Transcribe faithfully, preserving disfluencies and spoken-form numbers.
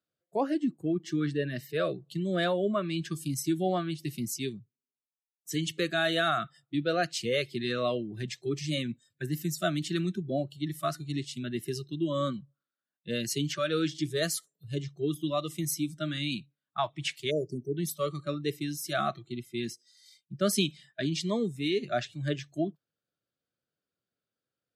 Qual head coach hoje da N F L que não é ou uma mente ofensiva ou uma mente defensiva? Se a gente pegar aí a Bill Belichick, ele é lá o head coach G M, mas defensivamente ele é muito bom. O que ele faz com aquele time? A defesa todo ano. É, se a gente olha hoje diversos head coaches do lado ofensivo também. Ah, o Pete Carroll tem todo um histórico com aquela defesa de Seattle que ele fez. Então, assim, a gente não vê, acho que um head coach